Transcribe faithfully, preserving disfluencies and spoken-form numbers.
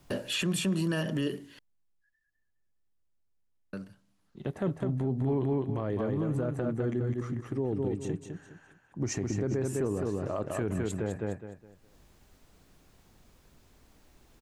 Şimdi şimdi yine bir Ya tabii bu, bu, bu, bu bayramın zaten böyle bir kültürü olduğu için bu şekilde besliyorlar. Ya atıyorum işte